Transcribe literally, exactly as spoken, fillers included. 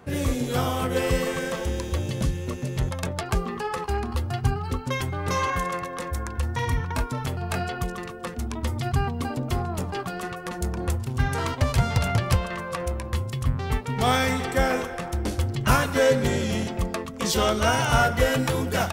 Michael Adeniyi Ìṣọ̀lá Adénúgà